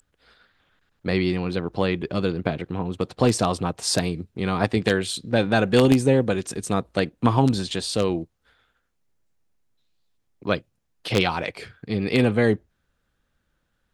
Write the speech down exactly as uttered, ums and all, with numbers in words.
maybe anyone's ever played other than Patrick Mahomes, but the play style is not the same. You know, I think there's that, that ability's there, but it's it's not like Mahomes is just so like chaotic in, in a very